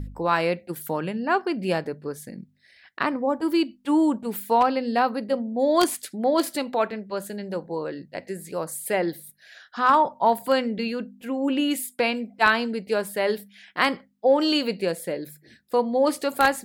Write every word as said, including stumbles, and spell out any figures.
required to fall in love with the other person? And what do we do to fall in love with the most, most important person in the world? That is yourself. How often do you truly spend time with yourself and only with yourself? For most of us,